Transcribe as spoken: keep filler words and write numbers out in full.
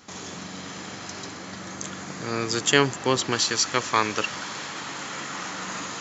зачем в космосе скафандр